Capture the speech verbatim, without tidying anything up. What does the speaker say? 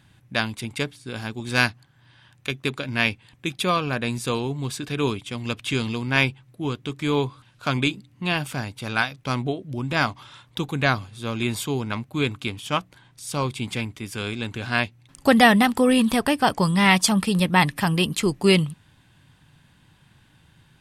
đang tranh chấp giữa hai quốc gia. Cách tiếp cận này được cho là đánh dấu một sự thay đổi trong lập trường lâu nay của Tokyo, khẳng định Nga phải trả lại toàn bộ bốn đảo thuộc quần đảo do Liên Xô nắm quyền kiểm soát sau chiến tranh thế giới lần thứ hai. Quần đảo Nam Kurin theo cách gọi của Nga, trong khi Nhật Bản khẳng định chủ quyền